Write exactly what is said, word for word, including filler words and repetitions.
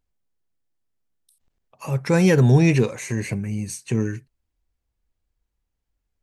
哦，专业的母语者是什么意思？就是